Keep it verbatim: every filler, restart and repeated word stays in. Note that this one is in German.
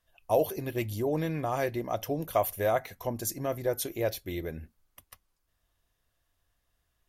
Auch in Regionen nahe dem Atomkraftwerk kommt es immer wieder zu Erdbeben.